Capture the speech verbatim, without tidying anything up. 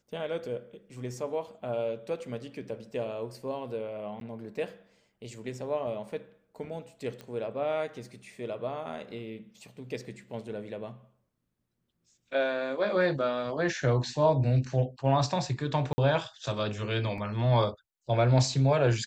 Tiens, Elliot, euh, je voulais savoir, euh, toi tu m'as dit que tu habitais à Oxford, euh, en Angleterre, et je voulais savoir euh, en fait comment tu t'es retrouvé là-bas, qu'est-ce que tu fais là-bas, et surtout qu'est-ce que tu penses de la vie là-bas. Euh, ouais, ouais, bah ouais, je suis à Oxford. Bon, pour, pour l'instant, c'est que temporaire. Ça va durer normalement, euh, normalement six mois là